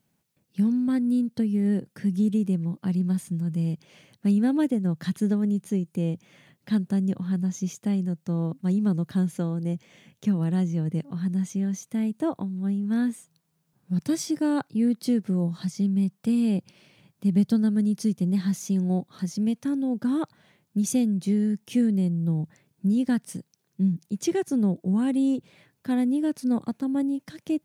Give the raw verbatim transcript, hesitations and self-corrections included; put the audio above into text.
よんまんにんという区切りでもありますので、まあ、今までの活動について簡単にお話ししたいのと、まあ、今の感想をね、今日はラジオでお話をしたいと思います。私が YouTube を始めて、でベトナムについてね発信を始めたのがにせんじゅうきゅうねんのにがつ、うん、いちがつの終わりからにがつの頭にかけ